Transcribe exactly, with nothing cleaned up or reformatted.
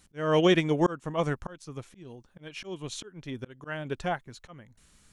They are awaiting the word from other parts of the field, and it shows with certainty that a grand attack is coming.